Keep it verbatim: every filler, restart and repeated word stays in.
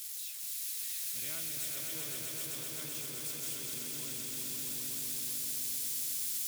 Реальность, которая заканчивается все зимой.